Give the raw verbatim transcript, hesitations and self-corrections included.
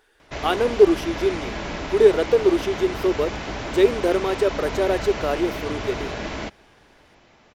आनंद ऋषीजींनी पुढे रतन ऋषीजींसोबत जैन धर्माच्या प्रचाराचे कार्य सुरू केले.